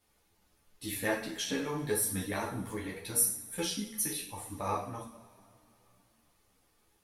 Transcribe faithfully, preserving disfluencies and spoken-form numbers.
Die Fertigstellung des Milliardenprojektes verschiebt sich offenbar noch.